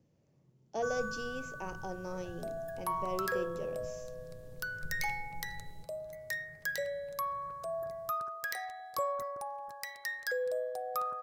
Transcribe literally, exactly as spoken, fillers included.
Allergies are annoying and very dangerous.